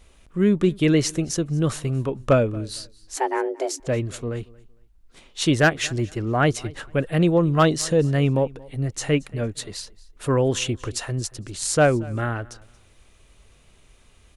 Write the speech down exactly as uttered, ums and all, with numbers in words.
Ruby Gillis thinks of nothing but bows, said Anne disdainfully. She's actually delighted when anyone writes her name up in a take notice, for all she pretends to be so mad.